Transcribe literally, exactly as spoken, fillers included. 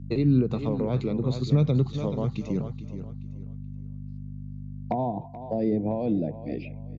ايه التفرعات اللي عندكم؟ اصل سمعت عندكم تفرعات كتيره. اه طيب هقول لك ماشي.